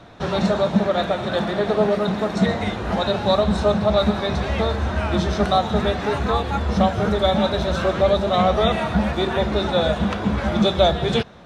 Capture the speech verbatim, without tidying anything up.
শুভেচ্ছা বক্তব্য রাখার জন্য বিনীতভাবে অনুরোধ করছি আমাদের পরম শ্রদ্ধাভাজন ব্যক্তিত্ব বিশিষ্ট নাট্য ব্যক্তিত্ব সম্প্রতি বাংলাদেশের শ্রদ্ধাভাজন আহ্বায়ক বীর মুক্তিযোদ্ধা